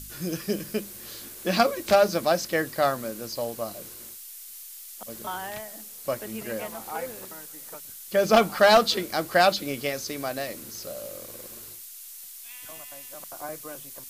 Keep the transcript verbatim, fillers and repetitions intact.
How many times have I scared Karma this whole time? A lot. Fucking great. Because I'm crouching, I'm crouching and can't see my name, so... My eyebrows become